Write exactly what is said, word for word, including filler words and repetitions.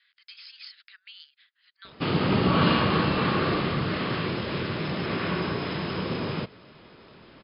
The decease of Camille had not been...